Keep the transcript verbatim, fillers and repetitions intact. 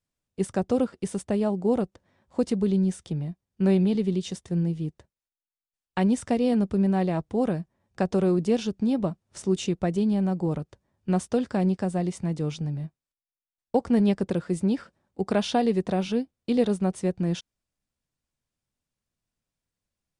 из которых и состоял город, хоть и были низкими, но имели величественный вид. Они скорее напоминали опоры, которые удержат небо в случае падения на город, настолько они казались надежными. Окна некоторых из них украшали витражи или разноцветные шторы.